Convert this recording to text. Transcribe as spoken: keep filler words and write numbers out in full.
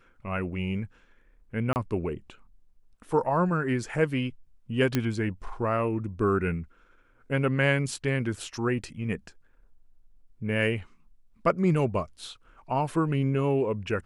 I ween, and not the weight. For armor is heavy, yet it is a proud burden, and a man standeth straight in it. Nay, but me no buts, offer me no objection.